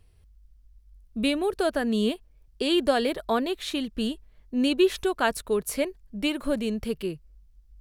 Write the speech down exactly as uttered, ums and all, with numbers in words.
বিমূর্ততা নিয়ে এই দলের অনেক শিল্পীই নিবিষ্ট কাজ করছেন দীর্ঘদিন থেকে।